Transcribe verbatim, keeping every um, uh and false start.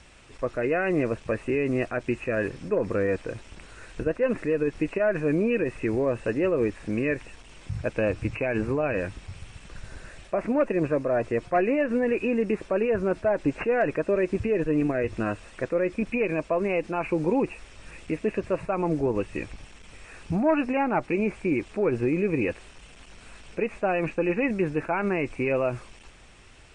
покаяние во спасение, а печаль доброе это. Затем следует печаль же мира сего, соделывает смерть. Это печаль злая. Посмотрим же, братья, полезна ли или бесполезна та печаль, которая теперь занимает нас, которая теперь наполняет нашу грудь и слышится в самом голосе. Может ли она принести пользу или вред? Представим, что лежит бездыханное тело,